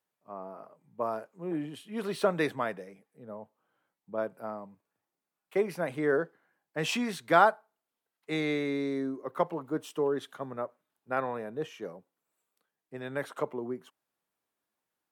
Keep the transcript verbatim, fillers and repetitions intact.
Uh, but usually Sunday's my day, you know. But um, Katie's not here, and she's got a a couple of good stories coming up, not only on this show, in the next couple of weeks.